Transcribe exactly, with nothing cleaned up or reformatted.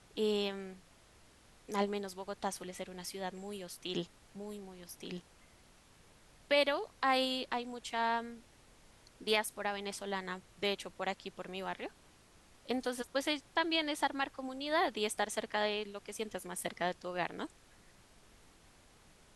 Em, Al menos Bogotá suele ser una ciudad muy hostil, muy, muy hostil. Pero hay, hay mucha mm, diáspora venezolana, de hecho, por aquí, por mi barrio. Entonces, pues es- también es armar comunidad y estar cerca de lo que sientes más cerca de tu hogar, ¿no?